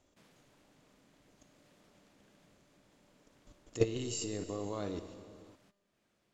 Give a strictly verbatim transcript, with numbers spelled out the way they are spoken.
таисия повалий